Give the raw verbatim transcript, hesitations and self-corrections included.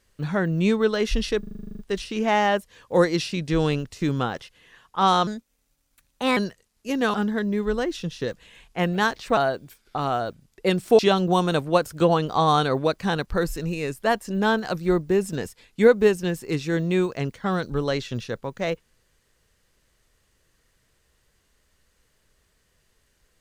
her new relationship that she has, or is she doing too much? Um, and, you know, on her new relationship, and not try to uh, inform a young woman of what's going on or what kind of person he is. That's none of your business. Your business is your new and current relationship, okay?